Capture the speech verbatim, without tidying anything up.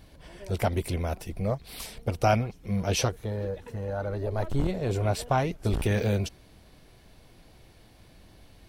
el canvi climàtic, no? Per tant, això que, que ara veiem aquí és un espai del que ens